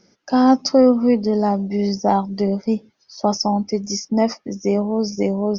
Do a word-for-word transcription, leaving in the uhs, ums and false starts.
quatre rue de la Buzarderie, soixante-dix-neuf, zéro zéro zéro